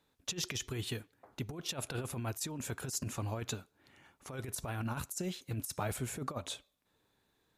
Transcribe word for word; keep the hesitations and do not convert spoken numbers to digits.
Tischgespräche, die Botschaft der Reformation für Christen von heute. Folge zweiundachtzig, im Zweifel für Gott.